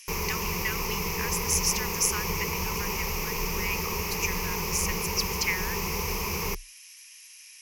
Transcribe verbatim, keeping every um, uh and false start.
Don't you know me? Asked the sister of the sun, bending over him, running away, almost driven out of his senses with terror.